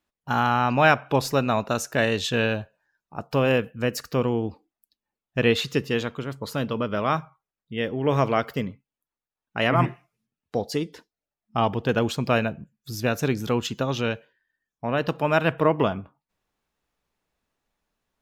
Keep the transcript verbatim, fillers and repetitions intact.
A moja posledná otázka je, že a to je vec, ktorú riešite tiež akože v poslednej dobe veľa, je úloha vláktiny. A ja mám mm-hmm. pocit, alebo teda už som to aj na, z viacerých zdrojov čítal, že ono je to pomerne problém.